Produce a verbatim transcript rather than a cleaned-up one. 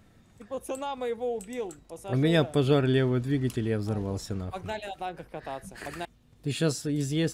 Ты пацана моего убил. Пассажира. У меня пожар левого двигателя, я взорвался нахуй. Погнали на танках кататься. Погнали. Ты сейчас изъезд